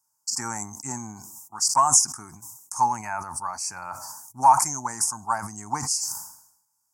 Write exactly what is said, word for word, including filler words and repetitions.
doing in response to Putin, pulling out of Russia, walking away from revenue, which